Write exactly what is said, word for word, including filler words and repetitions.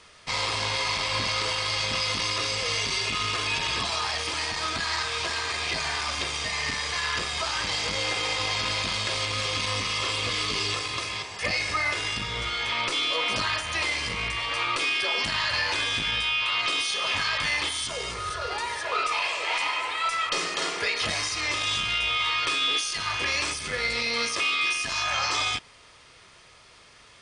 Shopping sprees, the sorrow.